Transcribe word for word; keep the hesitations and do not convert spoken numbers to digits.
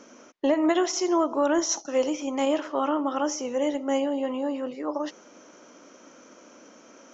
Llan mraw d sin wagguren s teqbaylit: Yennayer, Furar, Meɣres, Yebrir, Mayu, Yunyu, Yulyu, Ɣuct.